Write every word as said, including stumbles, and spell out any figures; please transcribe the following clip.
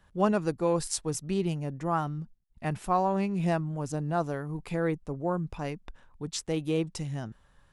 One of the ghosts was beating a drum, and following him was another who carried the worm pipe which they gave to him.